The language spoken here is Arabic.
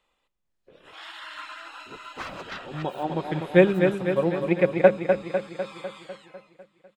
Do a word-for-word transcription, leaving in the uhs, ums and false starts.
هم هم في الفيلم اختاروه في امريكا بجد.